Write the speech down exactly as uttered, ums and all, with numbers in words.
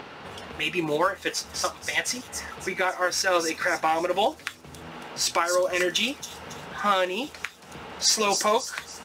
maybe more if it's something fancy. We got ourselves a Crabominable, Spiral Energy, Honey, Slowpoke,